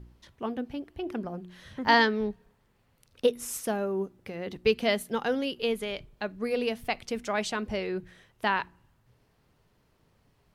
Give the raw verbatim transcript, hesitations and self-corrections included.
blonde and pink, pink and blonde. Mm-hmm. Um, it's so good because not only is it a really effective dry shampoo that